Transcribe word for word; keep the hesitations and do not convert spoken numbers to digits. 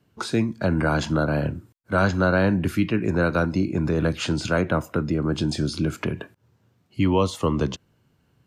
Singh and Raj Narayan. Raj Narayan defeated Indira Gandhi in the elections right after the emergency was lifted. He was from the